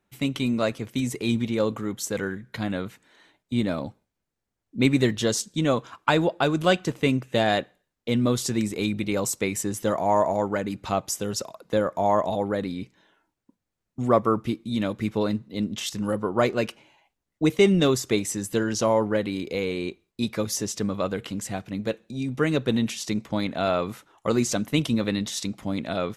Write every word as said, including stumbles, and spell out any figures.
thinking like if these A B D L groups that are kind of, you know, maybe they're just, you know, I, w- I would like to think that in most of these A B D L spaces, there are already pups. There's there are already rubber, pe- you know, people in, interested in rubber, right? Like within those spaces, there's already a ecosystem of other kinks happening. But you bring up an interesting point of, or at least I'm thinking of an interesting point of,